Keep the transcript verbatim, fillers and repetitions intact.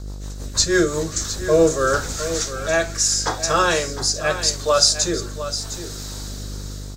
two over x times x plus two.